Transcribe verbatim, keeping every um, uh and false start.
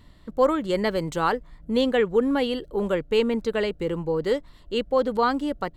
பொருள் என்னவென்றால், நீங்கள் உண்மையில் உங்கள் பேமெண்ட்டுகளைப் பெறும்போது, இப்போது வாங்கிய பத்திரங்கள்